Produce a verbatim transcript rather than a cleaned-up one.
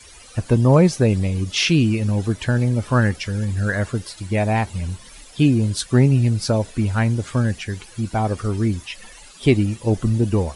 At the noise they made, she in overturning the furniture in her efforts to get at him, he in screening himself behind the furniture to keep out of her reach, Kitty opened the door.